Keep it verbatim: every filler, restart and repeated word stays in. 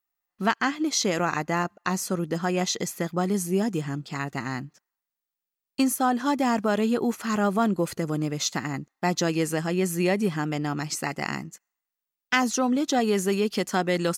و اهل شعر و ادب از سروده‌هایش استقبال زیادی هم کرده‌اند. این سالها درباره او فراوان گفته و نوشته‌اند و جایزه‌های زیادی هم به نامش زده‌اند. از جمله جایزه کتاب لس